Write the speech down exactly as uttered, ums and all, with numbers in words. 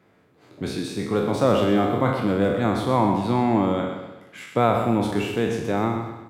Mais c'est c'est complètement ça. J'avais un copain qui m'avait appelé un soir en me disant euh, « je suis pas à fond dans ce que je fais, et cetera »